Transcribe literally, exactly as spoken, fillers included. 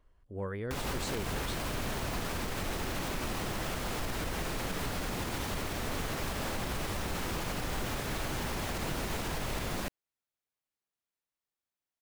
Warriors for Saviors.